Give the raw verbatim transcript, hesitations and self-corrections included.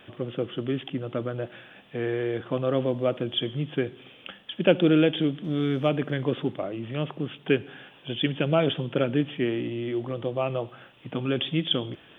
Profesor Przybylski, notabene honorowy obywatel Trzebnicy. Szpital, który leczył wady kręgosłupa i w związku z tym, że Trzebnica ma już tą tradycję i ugruntowaną i tą leczniczą.